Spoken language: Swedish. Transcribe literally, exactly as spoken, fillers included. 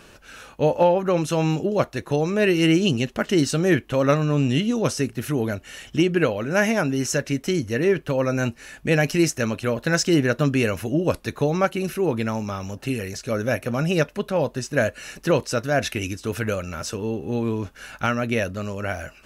Och av de som återkommer är det inget parti som uttalar någon ny åsikt i frågan. Liberalerna hänvisar till tidigare uttalanden medan Kristdemokraterna skriver att de ber dem få återkomma kring frågorna om amorteringsgrad. Det verkar vara en het potatis det där, trots att världskriget står för dörren alltså, och, och Armageddon och det här.